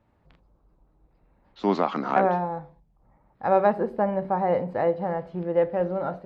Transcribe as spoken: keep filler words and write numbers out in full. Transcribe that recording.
So Sachen halt. Aber, aber was ist dann eine Verhaltensalternative der Person aus